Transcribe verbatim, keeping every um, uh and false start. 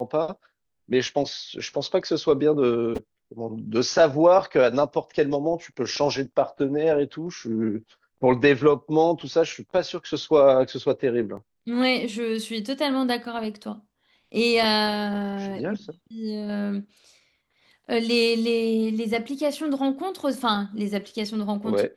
pas. Mais je pense, je pense pas que ce soit bien de, de savoir qu'à n'importe quel moment, tu peux changer de partenaire et tout. Je suis- pour le développement, tout ça, je suis pas sûr que ce soit, que ce soit terrible. Ouais, je suis totalement d'accord avec toi. Et, euh, et Génial, ça. puis, euh, euh, les, les, les applications de rencontres, enfin, les applications de rencontres, Ouais.